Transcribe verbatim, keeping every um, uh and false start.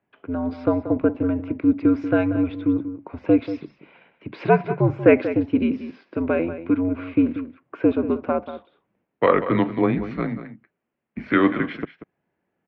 que não são completamente tipo do teu sangue, mas tu consegues, tipo, será que tu consegues sentir isso também por um filho que seja adotado? Para que eu não falei em sangue. Isso é outra questão.